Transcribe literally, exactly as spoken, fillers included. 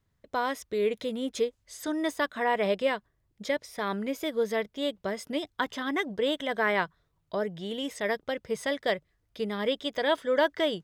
पास पेड़ के नीचे सुन्न सा खड़ा रह गया जब सामने से गुजरती एक बस ने अचानक ब्रेक लगाया और गीली सड़क पर फिसल कर किनारे की तरफ लुढ़क गई।